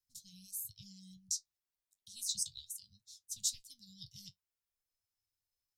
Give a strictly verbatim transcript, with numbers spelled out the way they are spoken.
place, and he's just awesome. So check him out at